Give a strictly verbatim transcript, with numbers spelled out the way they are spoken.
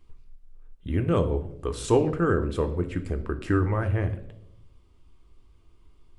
You know the sole terms on which you can procure my hand.